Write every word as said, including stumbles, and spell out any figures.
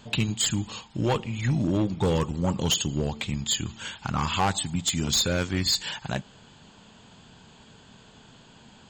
into what you, oh God, want us to walk into, and our hearts will be to your service. And I